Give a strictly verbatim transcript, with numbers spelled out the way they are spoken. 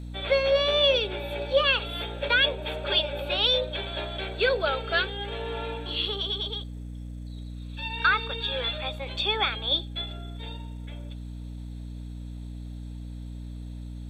Balloons! Yes! Thanks, Quincy. You're welcome. I've got you a present too, Annie.